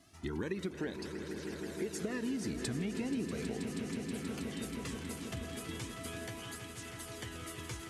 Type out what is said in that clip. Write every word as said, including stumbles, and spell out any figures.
You're ready to print. It's that easy to make any label.